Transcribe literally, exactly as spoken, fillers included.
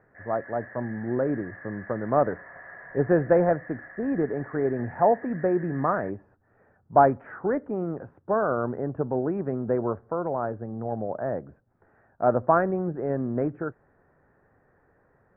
like, like some lady from, from their mother. It says they have succeeded in creating healthy baby mice by tricking sperm into believing they were fertilizing normal eggs. Uh, the findings in Nature